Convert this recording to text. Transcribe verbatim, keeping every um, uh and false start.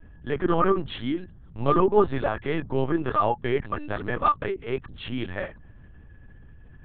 لیکن اورنگ جھیل ملوگو ضلع کے گووند راؤ پیٹ منڈل میں واقع ایک جھیل ہے۔